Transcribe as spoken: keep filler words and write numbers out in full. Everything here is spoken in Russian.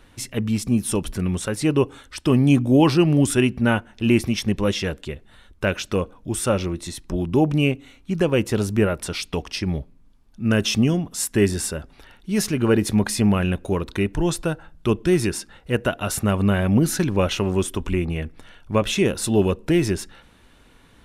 объяснить собственному соседу, что негоже мусорить на лестничной площадке. Так что усаживайтесь поудобнее и давайте разбираться, что к чему. Начнем с тезиса. Если говорить максимально коротко и просто, то тезис – это основная мысль вашего выступления. Вообще, слово «тезис»